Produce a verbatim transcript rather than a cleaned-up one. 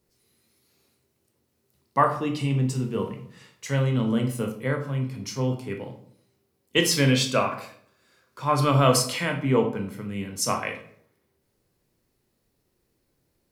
Barclay came into the building, trailing a length of airplane control cable. "It's finished, Doc. Cosmo House can't be opened from the inside."